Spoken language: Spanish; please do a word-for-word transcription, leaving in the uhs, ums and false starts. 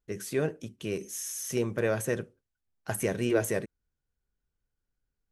dirección y que siempre va a ser hacia arriba, hacia arriba.